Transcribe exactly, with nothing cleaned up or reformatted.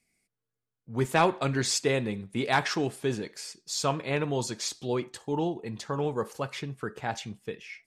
Without understanding the actual physics, some animals exploit total internal reflection for catching fish.